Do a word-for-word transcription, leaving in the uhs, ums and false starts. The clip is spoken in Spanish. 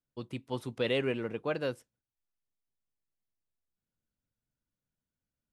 o tipo superhéroe, ¿lo recuerdas?